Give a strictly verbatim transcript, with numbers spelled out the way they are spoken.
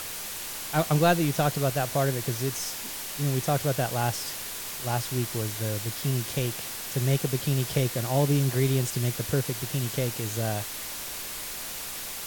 I, I'm glad that you talked about that part of it, because it's, you know, we talked about that last last week, was the bikini cake. To make a bikini cake and all the ingredients to make the perfect bikini cake is uh,